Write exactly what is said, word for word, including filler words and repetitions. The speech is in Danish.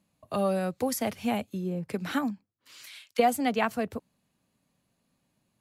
og bosat her i København. Det er sådan, at jeg for et par